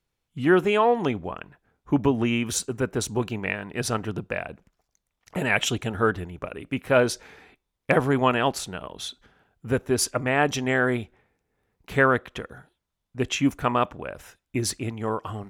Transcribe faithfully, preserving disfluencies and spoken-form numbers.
You're the only one who believes that this boogeyman is under the bed and actually can hurt anybody, because everyone else knows that this imaginary character that you've come up with is in your own